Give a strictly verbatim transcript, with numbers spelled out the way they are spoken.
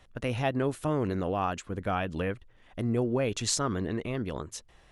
but they had no phone in the lodge where the guide lived, and no way to summon an ambulance.